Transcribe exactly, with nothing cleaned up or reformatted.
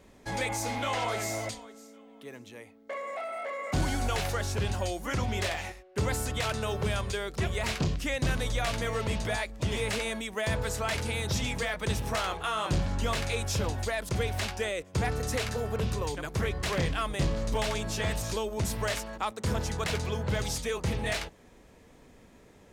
Make some noise. Get him, Jay. Who you know fresher than Ho? Riddle me that. The rest of y'all know where I'm lyrically at. Can't none of y'all mirror me back. Yeah, hear me rap, it's like hand G rapping his prime. I'm young H O, raps Grateful Dead, back to take over the globe, now break bread. I'm in Boeing Jets, Global Express, out the country but the blueberries still connect.